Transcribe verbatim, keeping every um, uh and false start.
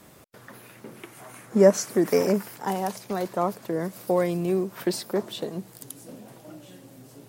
Yesterday, I asked my doctor for a new prescription.